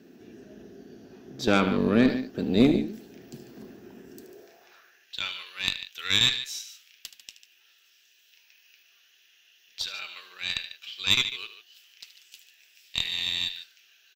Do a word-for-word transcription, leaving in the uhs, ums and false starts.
Jamorant Panini. Jamorant Threads. Jamorant Playbook. And